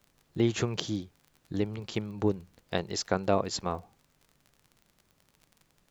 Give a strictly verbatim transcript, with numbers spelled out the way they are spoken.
Lee Choon Kee Lim Kim Boon and Iskandar Ismail